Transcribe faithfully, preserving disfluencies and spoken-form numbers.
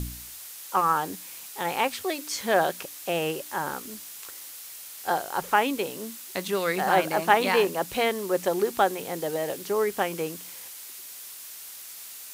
on, and I actually took a um, a, a finding, a jewelry a, finding, a finding, yeah. a pin with a loop on the end of it, a jewelry finding,